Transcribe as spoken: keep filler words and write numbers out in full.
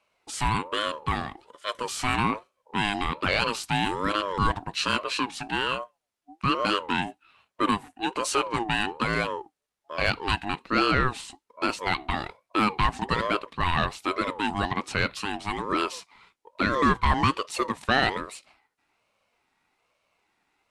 See, man, dude, at the center, man, look, I wanna stay winning multiple championships again. That might be. But if you consider them being done, not making it players, that's not doing. And don't forget about the players, they're gonna be running the tag teams and the rest. They're gonna make it to the finals.